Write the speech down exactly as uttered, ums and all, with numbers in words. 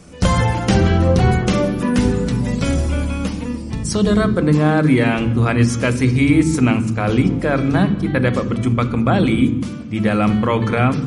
Saudara pendengar yang Tuhan Yesus kasihi, senang sekali karena kita dapat berjumpa kembali di dalam program